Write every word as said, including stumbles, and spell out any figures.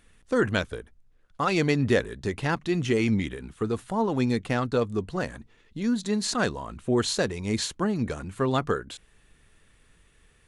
Third method. I am indebted to Captain J. Meaden for the following account of the plan used in Cylon for setting a spring gun for Leopards.